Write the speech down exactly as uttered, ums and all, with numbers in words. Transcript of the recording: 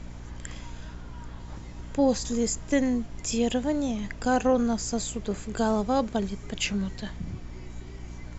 После стентирования коронных сосудов голова болит почему то